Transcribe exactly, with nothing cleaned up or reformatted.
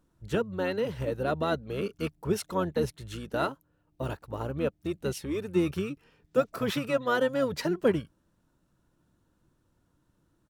जब मैंने हैदराबाद में एक क्विज़ कॉन्टेस्ट जीता और अखबार में अपनी तस्वीर देखी तो खुशी के मारे मैं उछल पड़ी।